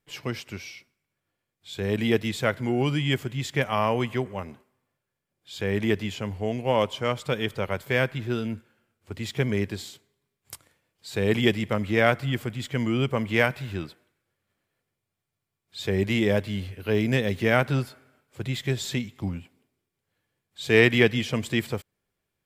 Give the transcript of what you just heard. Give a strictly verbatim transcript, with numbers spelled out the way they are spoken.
trøstes. Salige er de sagtmodige, for de skal arve jorden. Salige er de, som hungrer og tørster efter retfærdigheden, for de skal mættes. Salige er de barmhjertige, for de skal møde barmhjertighed. Salige er de rene af hjertet, for de skal se Gud. Salige er de, som stifter